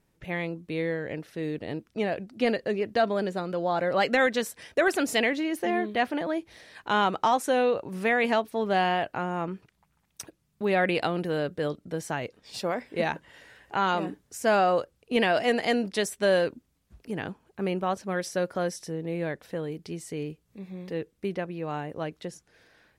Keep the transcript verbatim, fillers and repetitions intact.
pairing beer and food and, you know, again, Dublin is on the water. Like there were just, there were some synergies there, mm-hmm. definitely. Um, also very helpful that um, we already owned the build, the site. Sure. Yeah. Um, yeah. So, you know, and, and just the, you know, I mean, Baltimore is so close to New York, Philly, D C, mm-hmm. to B W I, like just